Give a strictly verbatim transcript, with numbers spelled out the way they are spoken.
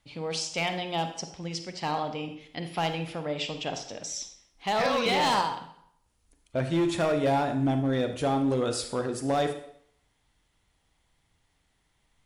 who are standing up to police brutality and fighting for racial justice. Hell, hell yeah. yeah! A huge hell yeah in memory of John Lewis for his life